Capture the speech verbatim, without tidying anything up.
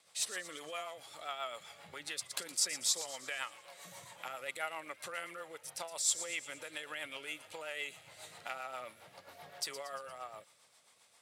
extremely well. Uh, we just couldn't seem to slow them down. Uh, they got on the perimeter with the toss sweep, and then they ran the lead play uh, to our uh,